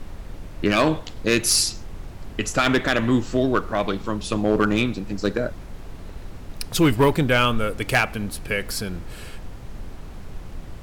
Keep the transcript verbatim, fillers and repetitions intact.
you know, it's it's time to kind of move forward probably from some older names and things like that. So we've broken down the, the captain's picks, and